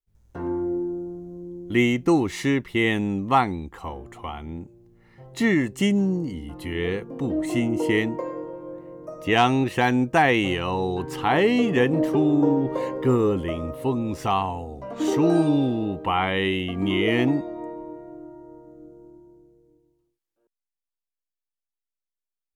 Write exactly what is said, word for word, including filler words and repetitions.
李杜诗篇万口传，至今已觉不新鲜。江山代有才人出，各领风骚数百年。